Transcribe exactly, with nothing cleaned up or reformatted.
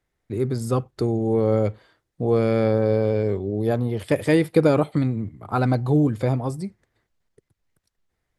لإيه بالظبط و... و... ويعني خ- خايف كده اروح من على مجهول، فاهم قصدي؟